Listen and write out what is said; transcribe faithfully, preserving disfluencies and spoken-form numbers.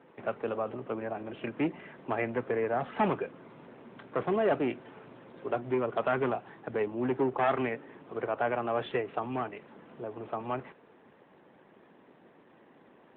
එකත් ලබා දුණු ප්‍රවීණ රංගන ශිල්පී මහේන්ද්‍ර පෙරේරා සමග. ප්‍රසන්නයි අපි ගොඩක් දේවල් කතා කළා. හැබැයි මූලික වූ කාරණය අපිට කතා කරන්න අවශ්‍යයි සම්මානය. ලැබුණු සම්මානය